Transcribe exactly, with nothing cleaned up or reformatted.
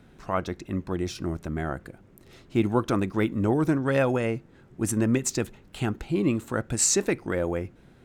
project in British North America. He had worked on the Great Northern Railway, was in the midst of campaigning for a Pacific Railway,